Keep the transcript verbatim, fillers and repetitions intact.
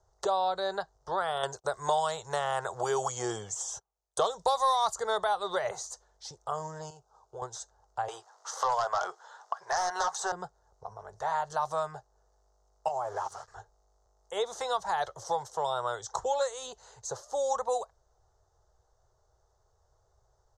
garden brand that my nan will use. Don't bother asking her about the rest. She only wants a Flymo. My nan loves them. My mum and dad love them. I love them. Everything I've had from Flymo is quality, it's affordable,